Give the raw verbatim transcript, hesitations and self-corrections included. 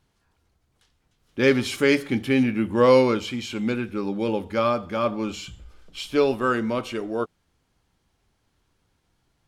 David's faith continued to grow as he submitted to the will of God. God was still very much at work.